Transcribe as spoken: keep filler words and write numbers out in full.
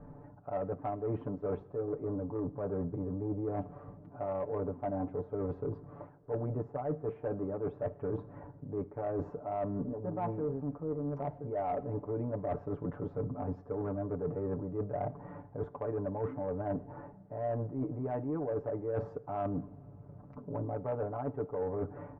Uh, the foundations are still in the group, whether it be the media uh, or the financial services. But we decide to shed the other sectors because... Um, the buses, we, including the buses. Yeah, including the buses, which was, a, I still remember the day that we did that. It was quite an emotional event. And the, the idea was, I guess, um, when my brother and I took over,